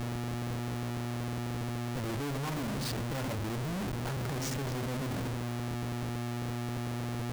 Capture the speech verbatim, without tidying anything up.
L'événement se perd à début après ces événements.